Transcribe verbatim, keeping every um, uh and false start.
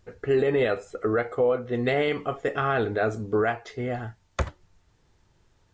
Plinius records the name of the island as Bratia.